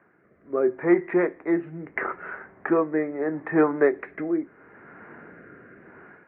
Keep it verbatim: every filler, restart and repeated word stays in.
My paycheck isn't c- coming until next week.